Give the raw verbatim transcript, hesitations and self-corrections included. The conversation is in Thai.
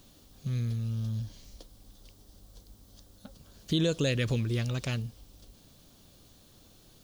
อืมพี่เลือกเลยเดี๋ยวผมเลี้ยงแล้วกัน